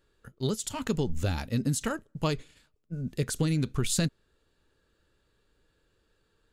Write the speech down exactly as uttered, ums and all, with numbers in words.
Let's talk about that and, and start by explaining the percent